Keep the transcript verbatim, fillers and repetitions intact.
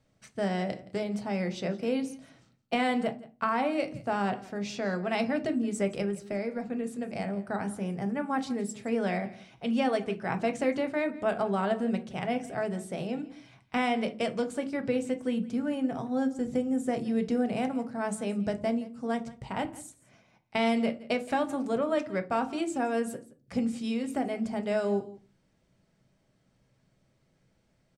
the the entire showcase. And I thought for sure, when I heard the music, it was very reminiscent of Animal Crossing. And then I'm watching this trailer, and yeah, like the graphics are different, but a lot of the mechanics are the same. And it looks like you're basically doing all of the things that you would do in Animal Crossing, but then you collect pets. And it felt a little like rip-offy, so I was confused that Nintendo